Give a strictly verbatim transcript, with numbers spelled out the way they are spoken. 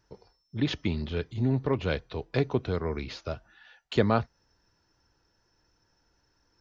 li spinge in un progetto ecoterrorista chiamato